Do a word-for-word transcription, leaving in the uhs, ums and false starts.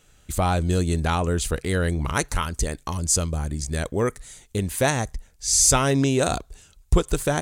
five million dollars for airing my content on somebody's network. In fact, sign me up. Put the